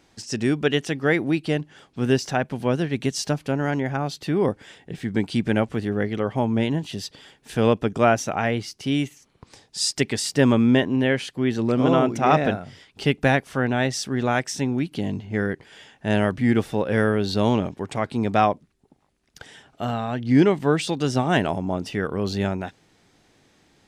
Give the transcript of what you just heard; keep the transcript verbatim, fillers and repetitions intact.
to do, but it's a great weekend with this type of weather to get stuff done around your house too. Or if you've been keeping up with your regular home maintenance, just fill up a glass of iced tea, stick a stem of mint in there, squeeze a lemon oh, on top, yeah. and kick back for a nice, relaxing weekend here at, at our beautiful Arizona. We're talking about uh, universal design all month here at Rosie on that.